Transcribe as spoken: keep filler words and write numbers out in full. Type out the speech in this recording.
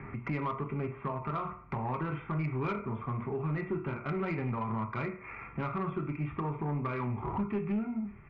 die tema tot en met Saterdag, daders van die woord. Ons gaan vanoggend net so ter inleiding daarna kyk, en dan gaan ons so 'n bietjie stil staan by om goed te doen